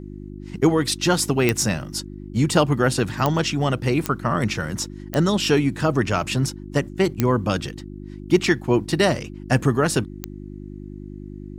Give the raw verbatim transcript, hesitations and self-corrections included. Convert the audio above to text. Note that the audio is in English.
It works just the way it sounds. You tell Progressive how much you want to pay for car insurance, and they'll show you coverage options that fit your budget. Get your quote today at Progressive.